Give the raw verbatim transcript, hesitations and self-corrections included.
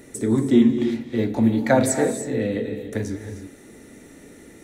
Es útil eh, comunicarse eh, pues,